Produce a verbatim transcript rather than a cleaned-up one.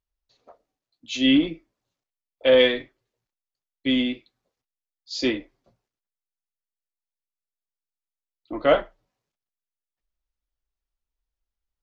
G, A, B, C. Okay?